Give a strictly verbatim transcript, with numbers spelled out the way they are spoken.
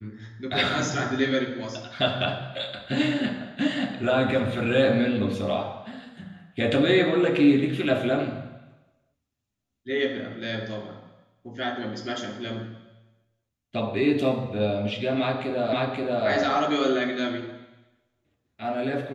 إمم، دوكم أسرع delivery في مصر. لأ، كان في الرايق منّه بصراحة. ك طَب إيه باقول لك إيه، ليك في الأفلام؟ ليّا في الأفلام طبعًا، هو في حد ما بيسمعش أفلام؟ طَب إيه طَب مش جاي معاك كده معاك كده عايز عربي والّا أجنبي؟ أنا ليّا في ك